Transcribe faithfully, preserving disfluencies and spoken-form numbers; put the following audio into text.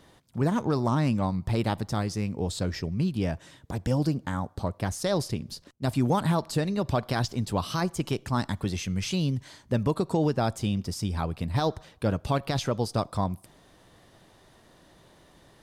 without relying on paid advertising or social media by building out podcast sales teams. Now, if you want help turning your podcast into a high-ticket client acquisition machine, then book a call with our team to see how we can help. Go to podcast rebels dot com.